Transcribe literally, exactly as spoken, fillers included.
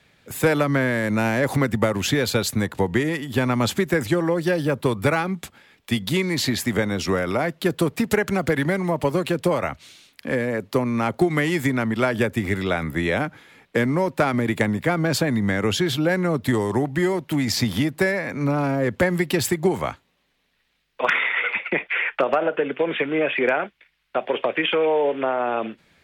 Θέλαμε να έχουμε την παρουσία σας στην εκπομπή για να μας πείτε δύο λόγια για τον Τραμπ, την κίνηση στη Βενεζουέλα και το τι πρέπει να περιμένουμε από εδώ και τώρα. Ε, τον ακούμε ήδη να μιλά για τη Γροιλανδία, ενώ τα αμερικανικά μέσα ενημέρωσης λένε ότι ο Ρούμπιο του εισηγείται να επέμβει και στην Κούβα. Τα βάλατε λοιπόν σε μία σειρά. Θα προσπαθήσω να